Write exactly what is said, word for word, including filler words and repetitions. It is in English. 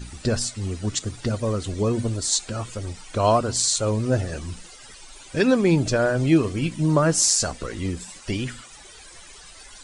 destiny of which the devil has woven the stuff and God has sewn the hem. In the meantime, you have eaten my supper, you thief.